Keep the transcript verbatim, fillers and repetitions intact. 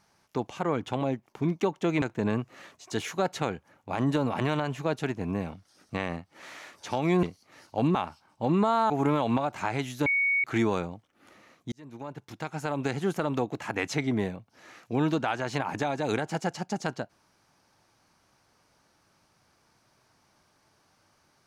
또 팔월 정말 본격적인 때는 진짜 휴가철 완전 완연한 휴가철이 됐네요. 네. 정윤 엄마 엄마 부르면 엄마가 다 해주던 그리워요. 이제 누구한테 부탁할 사람도 해줄 사람도 없고 다 내 책임이에요. 오늘도 나 자신 아자아자 으라차차차차차차